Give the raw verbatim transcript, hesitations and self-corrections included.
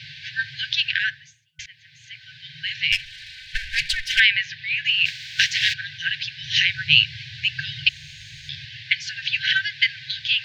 And we're looking at the seasons and cyclical living. The winter time is really a time when a lot of people hibernate. They go in. And so if you haven't been looking